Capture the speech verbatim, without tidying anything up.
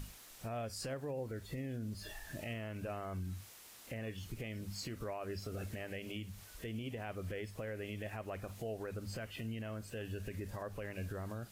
uh, several of their tunes, and um, and it just became super obvious. Like, man, they need they need to have a bass player. They need to have like a full rhythm section, you know, instead of just a guitar player and a drummer.